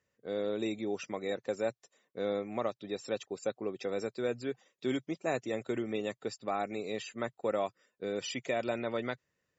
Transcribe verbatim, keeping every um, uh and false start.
légiós mag érkezett, maradt ugye Srećko Sekulović a vezetőedző. Tőlük mit lehet ilyen körülmények közt várni, és mekkora siker lenne, vagy meg